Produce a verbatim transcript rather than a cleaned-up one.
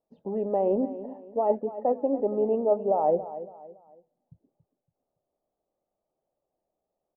remains while discussing the meaning of life.